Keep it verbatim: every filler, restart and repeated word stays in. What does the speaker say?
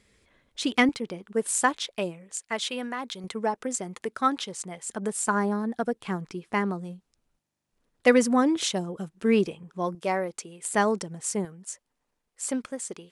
She entered it with such airs as she imagined to represent the consciousness of the scion of a county family. There is one show of breeding vulgarity seldom assumes. Simplicity